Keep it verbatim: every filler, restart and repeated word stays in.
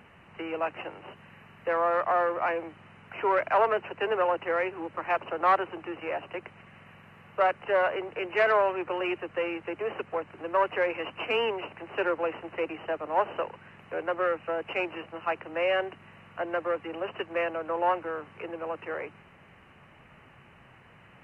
the elections. There are, are, I'm sure, elements within the military who perhaps are not as enthusiastic, but uh, in, in general, we believe that they, they do support them. The military has changed considerably since eighty-seven also. There are a number of uh, changes in the high command. A number of the enlisted men are no longer in the military.